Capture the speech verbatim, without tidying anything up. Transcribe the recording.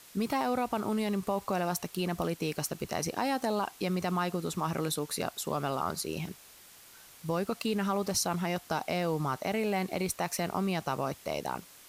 Mitä Euroopan unionin poukkoilevasta Kiinapolitiikasta pitäisi ajatella ja mitä vaikutusmahdollisuuksia Suomella on siihen? Voiko Kiina halutessaan hajottaa E U-maat erilleen edistääkseen omia tavoitteitaan?